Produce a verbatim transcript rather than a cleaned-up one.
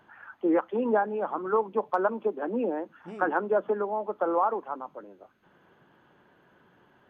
तो यकीन जानिए हम लोग जो कलम के धनी हैं, कल हम जैसे लोगों को तलवार उठाना पड़ेगा।